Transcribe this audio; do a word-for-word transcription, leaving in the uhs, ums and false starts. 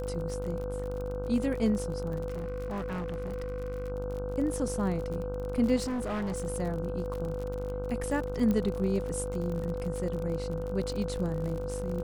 two states, either in society or out of it. In society, conditions are necessarily equal, except in the degree of esteem and consideration which each one may receive.